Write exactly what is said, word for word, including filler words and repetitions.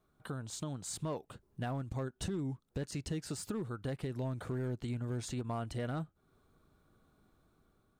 in Snow and Smoke. Now in part two, Betsy takes us through her decade-long career at the University of Montana,